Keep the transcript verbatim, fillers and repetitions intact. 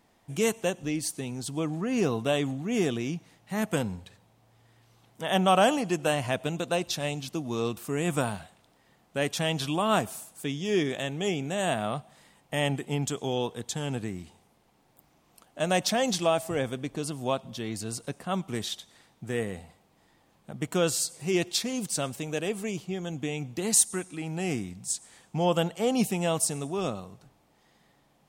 get that these things were real. They really happened. And not only did they happen, but they changed the world forever. They changed life for you and me now and into all eternity. And they changed life forever because of what Jesus accomplished there. Because he achieved something that every human being desperately needs more than anything else in the world.